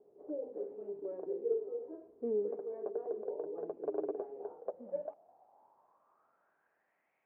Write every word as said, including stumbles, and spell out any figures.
quarter, twenty-four hours, you get a quarter, mm. twenty-four hours a day, you've got to wait till you day up.